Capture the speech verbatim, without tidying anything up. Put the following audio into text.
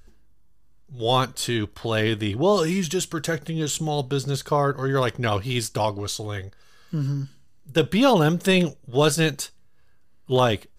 want to play the, well, he's just protecting his small business card, or you're like, no, he's dog whistling. Mm-hmm. The B L M thing wasn't like